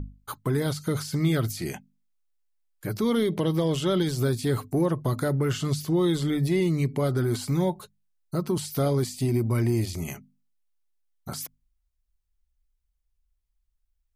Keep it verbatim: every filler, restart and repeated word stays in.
к плясках смерти, которые продолжались до тех пор, пока большинство из людей не падали с ног от усталости или болезни.